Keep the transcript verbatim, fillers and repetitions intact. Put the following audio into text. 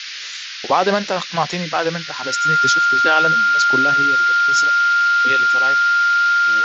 وبعد ما انت اقنعتني، بعد ما انت حمستني، اكتشفت فعلا ان الناس كلها هي اللي بتسرق، وهي اللي طلعت